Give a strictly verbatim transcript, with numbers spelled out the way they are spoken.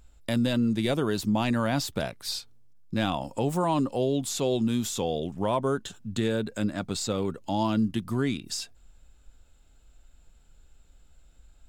And then the other is Minor Aspects. Now, over on Old Soul, New Soul, Robert did an episode on degrees.